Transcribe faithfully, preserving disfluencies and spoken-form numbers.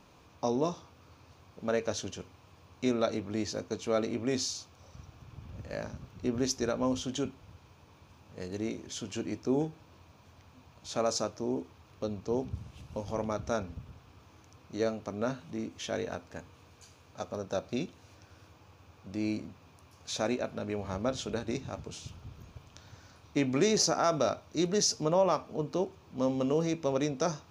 Allah, mereka sujud. Illa iblis, kecuali iblis. Ya, iblis tidak mau sujud. Ya, jadi sujud itu salah satu bentuk penghormatan yang pernah disyariatkan. Akan tetapi di syariat Nabi Muhammad sudah dihapus. Iblis sa'aba, iblis menolak untuk memenuhi pemerintah